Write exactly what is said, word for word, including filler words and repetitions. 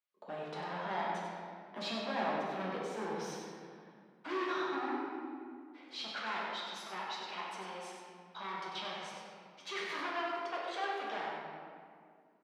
Quaved her heart, and she whirled to find its source. She crouched to scratch the cat's ears, palm to chest. Did you fall off the top shelf again?